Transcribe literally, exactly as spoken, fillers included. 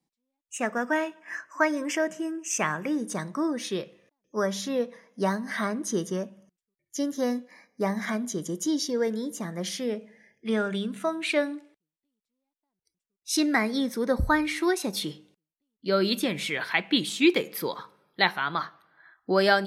小乖乖，欢迎收听小丽讲故事，我是杨涵姐姐。今天杨涵姐姐继续为你讲的是柳林风声。心满意足的獾说下去，有一件事还必须得做，癞蛤蟆，我要你